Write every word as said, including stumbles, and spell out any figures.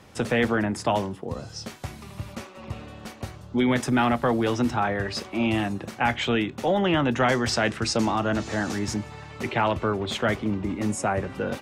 a favor and install them for us. We went to mount up our wheels and tires, and actually only on the driver's side, for some odd unapparent reason, the caliper was striking the inside of the